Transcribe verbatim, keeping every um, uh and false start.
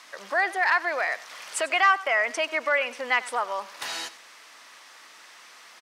Birds are everywhere. So get out there and take your birding to the next level.